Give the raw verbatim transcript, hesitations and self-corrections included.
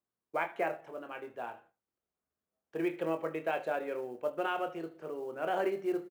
ವಾಕ್ಯಾರ್ಥವನ್ನು ಮಾಡಿದ್ದಾರೆ. ತ್ರಿವಿಕ್ರಮ ಪಂಡಿತಾಚಾರ್ಯರು, ಪದ್ಮನಾಭ ತೀರ್ಥರು, ನರಹರಿ ತೀರ್ಥರು